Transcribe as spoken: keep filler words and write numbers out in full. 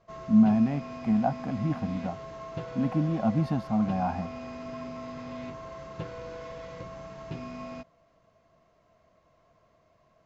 میں نے کیلا کل ہی خریدا لیکن یہ ابھی سے سڑ گیا ہے۔